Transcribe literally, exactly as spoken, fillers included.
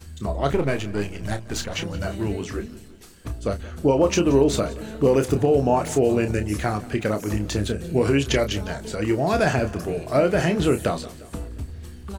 Not I can imagine being in that discussion when that rule was written. So, well, what should the rule say? Well, if the ball might fall in, then you can't pick it up within ten seconds. Well, who's judging that? So you either have the ball overhangs or it doesn't.